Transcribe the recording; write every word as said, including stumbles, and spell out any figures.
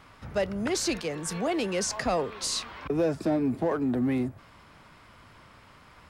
but Michigan's winningest coach. That's not important to me.